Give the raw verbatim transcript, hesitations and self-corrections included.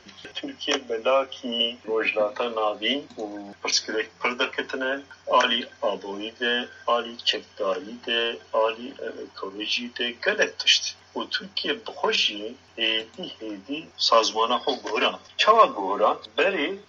Türkiye belaki rojlata navi û pirsgirêk pir diketine alî aboyî de, alî çekdarî de, alî ekolojî de gelek tişt. û Türkiye bi xwe jî hêdî hêdî sazmana xwe goran. Çawa goran? Berê